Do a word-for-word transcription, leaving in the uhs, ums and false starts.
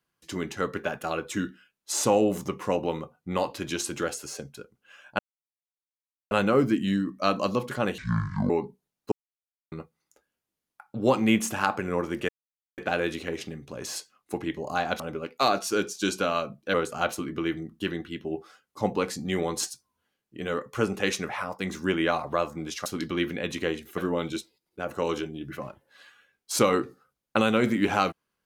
to interpret that data to solve the problem, not to just address the symptom. And I know that you, I'd love to kind of hear your thoughts on what needs to happen in order to get that education in place for people. I I'm trying to be like, oh, it's it's just, uh, I absolutely believe in giving people complex, nuanced, you know, presentation of how things really are, rather than just trying to absolutely believe in education for everyone. Just have college and you'll be fine. So, and I know that you have